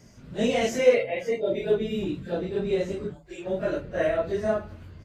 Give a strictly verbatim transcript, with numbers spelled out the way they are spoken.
नहीं ऐसे ऐसे कभी कभी कभी कभी ऐसे कुछ टीमों का लगता है। अब जैसे आप